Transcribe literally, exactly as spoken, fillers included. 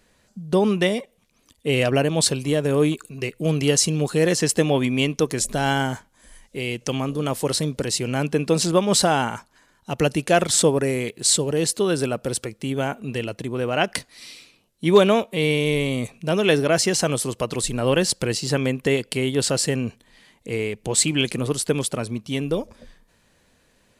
donde eh, hablaremos el día de hoy de Un Día Sin Mujeres, este movimiento que está eh, tomando una fuerza impresionante. Entonces vamos a, a platicar sobre, sobre esto desde la perspectiva de la tribu de Barak. Y bueno, eh, dándoles gracias a nuestros patrocinadores, precisamente que ellos hacen eh, posible que nosotros estemos transmitiendo.